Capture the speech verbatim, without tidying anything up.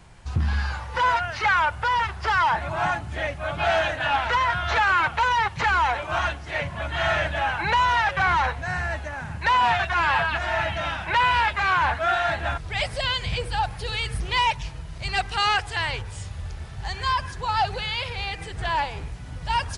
Belcher! Belcher! They want it for murder! Belcher! Belcher! They want it for murder! Murder! Murder! Murder! Murder! Murder! Britain is up to its neck in apartheid. And that's why we're here today. That's